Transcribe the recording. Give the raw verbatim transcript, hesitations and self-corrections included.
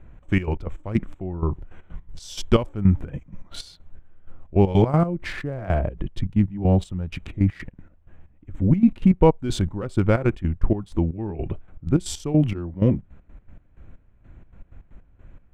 field to fight for stuff and things. Well, allow Chad to give you all some education. If we keep up this aggressive attitude towards the world, this soldier won't